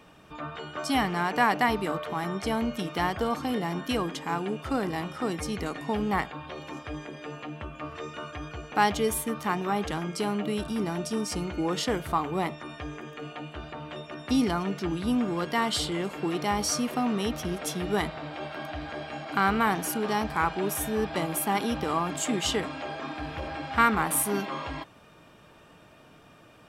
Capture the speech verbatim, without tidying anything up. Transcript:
加拿大代表团将抵达德黑兰调查乌克兰科技的空难。巴基斯坦外长将对伊朗进行国事访问。伊朗驻英国大使回答西方媒体提问。阿曼苏丹卡布斯本萨伊德去世。哈马斯